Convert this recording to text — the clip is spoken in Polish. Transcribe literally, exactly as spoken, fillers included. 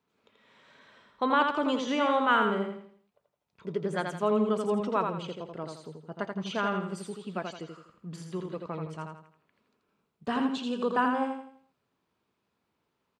O matko, niech żyją mamy. Gdyby zadzwonił, rozłączyłabym się po prostu, a tak musiałam wysłuchiwać tych bzdur do końca. Dam ci jego dane?